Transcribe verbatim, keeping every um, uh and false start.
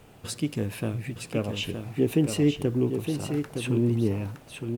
Qui avait fait un Vutsky qui avait fait une série de tableaux comme ça, sur une lumière, sur une